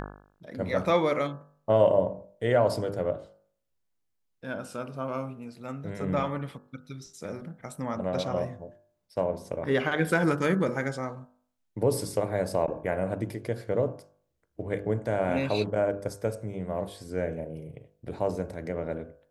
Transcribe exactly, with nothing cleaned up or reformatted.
كان في يعتبر اه. اه اه ايه عاصمتها بقى؟ يا السؤال صعب أوي. نيوزيلندا، تصدق امم عمري ما فكرت في السؤال ده، حاسس إنه ما انا عداش عليا. اه صعب الصراحة. هي حاجة سهلة طيب ولا حاجة صعبة؟ بص الصراحة هي صعبة، يعني انا هديك كده خيارات وه... وانت حاول ماشي. بقى تستثني، ما اعرفش ازاي، يعني بالحظ انت هتجيبها غالبا.